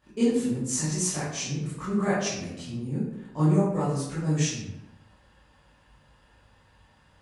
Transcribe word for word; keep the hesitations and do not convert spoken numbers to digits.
infinite satisfaction of congratulating you on your brother's promotion.